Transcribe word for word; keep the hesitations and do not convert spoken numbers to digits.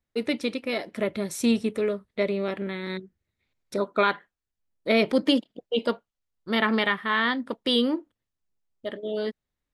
Itu jadi kayak gradasi gitu loh dari warna coklat, eh putih, putih ke merah-merahan, ke pink, terus